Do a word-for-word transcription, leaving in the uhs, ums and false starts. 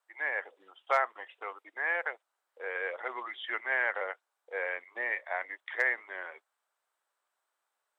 extraordinaire, d'une femme extraordinaire, euh, révolutionnaire, euh, née en Ukraine